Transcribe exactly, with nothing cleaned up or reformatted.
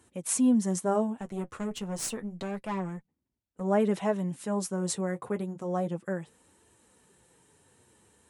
It seems as though, at the approach of a certain dark hour, the light of heaven fills those who are quitting the light of earth.